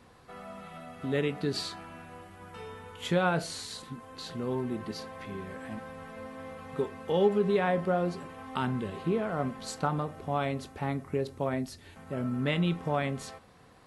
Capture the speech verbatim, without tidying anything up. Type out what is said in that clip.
let it just just slowly disappear and go over the eyebrows and under. Here are stomach points, pancreas points. There are many points